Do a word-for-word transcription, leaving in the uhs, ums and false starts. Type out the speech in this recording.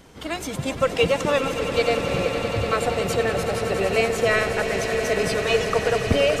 Quiero insistir porque ya sabemos que quieren más atención a los casos de violencia, atención al servicio médico, pero ¿qué es